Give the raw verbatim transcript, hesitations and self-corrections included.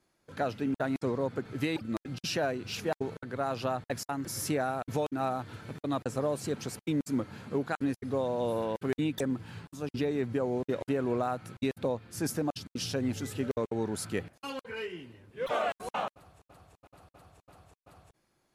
Każdy mieszkaniec Europy wie, no, dzisiaj świat zagraża ekspansja, wojna przez Rosję, przez pieniądz. Łukasz jest jego odpowiednikiem. Co się dzieje w Białorusi od wielu lat, jest to systematyczne niszczenie wszystkiego białoruskie.